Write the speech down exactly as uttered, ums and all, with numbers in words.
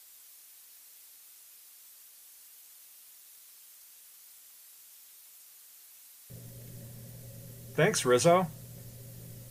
Thanks, Rizzo.